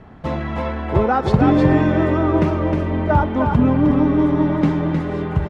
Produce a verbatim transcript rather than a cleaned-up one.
But I've still got the blues.